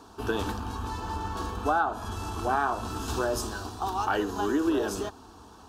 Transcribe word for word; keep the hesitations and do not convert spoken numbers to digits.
I think. Wow. Wow. Fresno. Oh, I, I really am